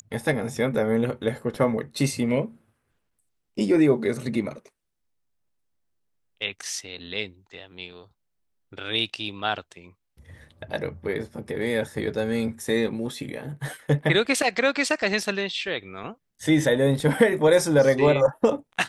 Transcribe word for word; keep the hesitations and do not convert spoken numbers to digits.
Esta canción también lo- la he escuchado muchísimo. Y yo digo que es Ricky Martin. Excelente, amigo. Ricky Martin. Claro, pues, para que veas que yo también sé de música. Creo que esa, creo que esa canción salió en Shrek, ¿no? Sí, salió en show, por eso le recuerdo. Sí.